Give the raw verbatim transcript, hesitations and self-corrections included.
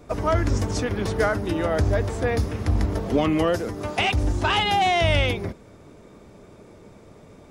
If I were just to describe New York, I'd say one word: exciting!